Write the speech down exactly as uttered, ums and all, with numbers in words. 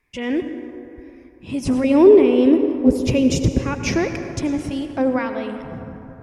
His real name was changed to Patrick Timothy O'Ralley.